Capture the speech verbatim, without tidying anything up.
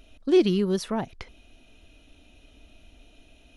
Liddy was right.